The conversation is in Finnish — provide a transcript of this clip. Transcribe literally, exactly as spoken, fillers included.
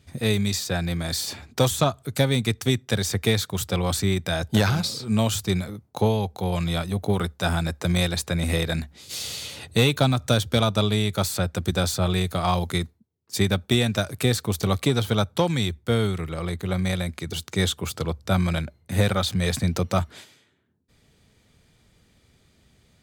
Ei missään nimessä. Tuossa kävinkin Twitterissä keskustelua siitä, että Jahas. nostin K K:n ja Jukurit tähän, että mielestäni heidän ei kannattaisi pelata liigassa, että pitäisi saada liiga auki. Siitä pientä keskustelua. Kiitos vielä Tomi Pöyrylle. Oli kyllä mielenkiintoiset keskustelut. Tämmöinen herrasmies, niin tota...